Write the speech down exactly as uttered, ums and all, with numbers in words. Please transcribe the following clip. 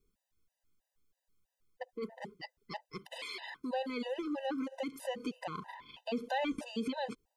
Bueno, lo mismo la fruta exótica. Es parecidísima